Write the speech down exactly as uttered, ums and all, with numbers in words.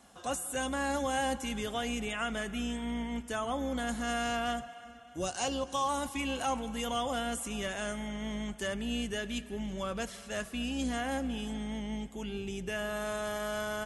السماوات بغير عمد ترونها وألقى في الأرض رواسي أن تميد بكم وبث فيها من كل دابة